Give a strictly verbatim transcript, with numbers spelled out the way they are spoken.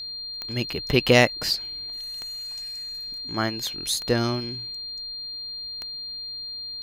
Make a pickaxe. Mine some stone.